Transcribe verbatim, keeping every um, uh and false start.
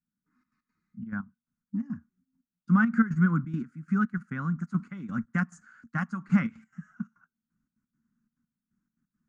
Yeah. Yeah. So my encouragement would be if you feel like you're failing, that's okay. Like that's that's okay.